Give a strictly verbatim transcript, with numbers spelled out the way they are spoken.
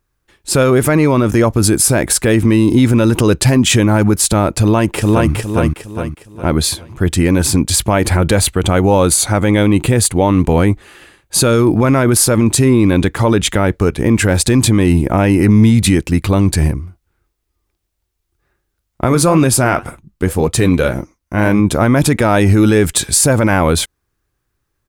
So if anyone of the opposite sex gave me even a little attention, I would start to like, like, like, like. I was pretty innocent despite how desperate I was, having only kissed one boy. So when I was seventeen and a college guy put interest into me, I immediately clung to him. I was on this app before Tinder, and I met a guy who lived seven hours